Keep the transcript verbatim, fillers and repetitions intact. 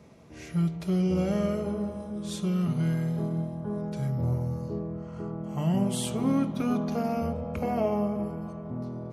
Je te laisserai des mots en dessous de ta porte.